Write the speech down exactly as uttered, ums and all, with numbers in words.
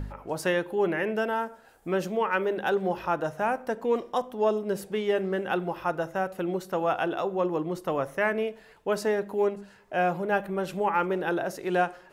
وسيكون عندنا مجموعة من المحادثات تكون أطول نسبيا من المحادثات في المستوى الأول والمستوى الثاني، وسيكون هناك مجموعة من الأسئلة